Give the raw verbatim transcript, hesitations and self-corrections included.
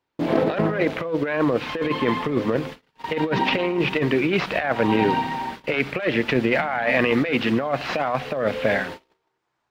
Under a program of civic improvement, it was changed into East Avenue, a pleasure to the eye and a major north-south thoroughfare.